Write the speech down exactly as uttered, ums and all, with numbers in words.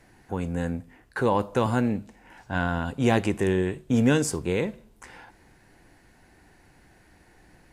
보이는 그 어떠한 어, 이야기들 이면 속에